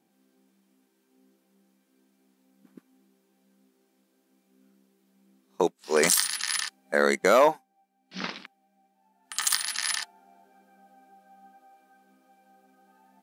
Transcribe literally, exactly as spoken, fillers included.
Hopefully. There we go.